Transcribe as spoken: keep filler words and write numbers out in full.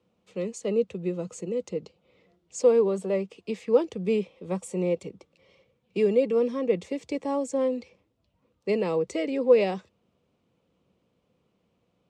friends, I need to be vaccinated. So I was like, if you want to be vaccinated, you need one hundred fifty thousand. Then I will tell you where.